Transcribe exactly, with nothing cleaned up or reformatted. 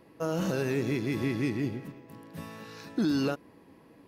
là